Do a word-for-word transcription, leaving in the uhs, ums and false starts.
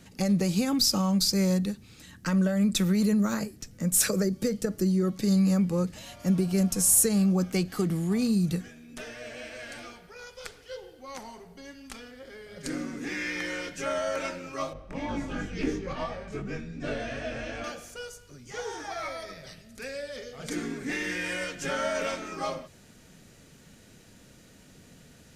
And the hymn song said, I'm learning to read and write. And so they picked up the European hymn book and began to sing what they could read.